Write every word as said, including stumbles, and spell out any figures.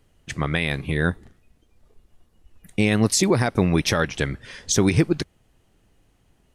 my man here. And let's see what happened when we charged him. So we hit with the